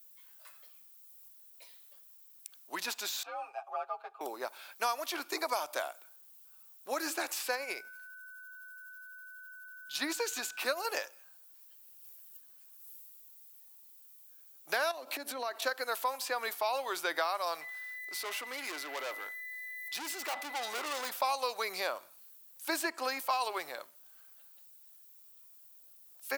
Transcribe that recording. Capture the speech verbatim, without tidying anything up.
We just assume that. We're like, okay, cool, yeah. No, I want you to think about that. What is that saying? Jesus is killing it. Now kids are like checking their phones, see how many followers they got on the social medias or whatever. Jesus got people literally following him, physically following him.